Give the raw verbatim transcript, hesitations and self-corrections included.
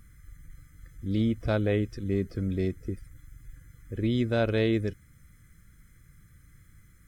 Líta leit litum litið, ríða reiðir.